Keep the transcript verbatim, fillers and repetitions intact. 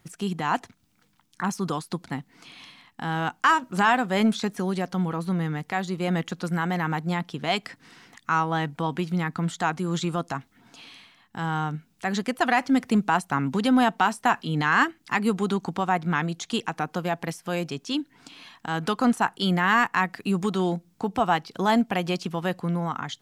dát a sú dostupné. A zároveň všetci ľudia tomu rozumieme. Každý vieme, čo to znamená mať nejaký vek alebo byť v nejakom štádiu života. Takže keď sa vrátime k tým pastám, bude moja pasta iná, ak ju budú kupovať mamičky a tatovia pre svoje deti. Dokonca iná, ak ju budú kupovať len pre deti vo veku nula až